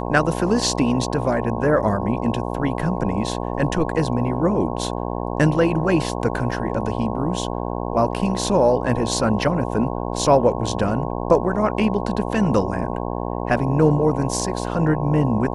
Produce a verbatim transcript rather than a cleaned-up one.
Now the Philistines divided their army into three companies and took as many roads, and laid waste the country of the Hebrews, while King Saul and his son Jonathan saw what was done, but were not able to defend the land, having no more than six hundred men with